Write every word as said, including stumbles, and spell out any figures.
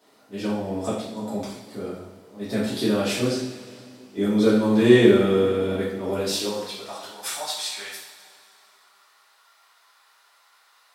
Les gens ont rapidement compris qu'on était impliqués dans la chose. Et on nous a demandé, euh, avec nos relations un petit peu partout en France, puisque